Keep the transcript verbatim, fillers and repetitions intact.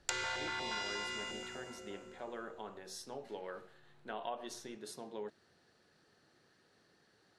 making noise when he turns the impeller on his snowblower. Now obviously the snowblower